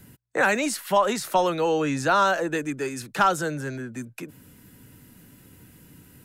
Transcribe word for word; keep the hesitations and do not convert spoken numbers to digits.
You know, and he's fo- he's following all his uh, his cousins and the, the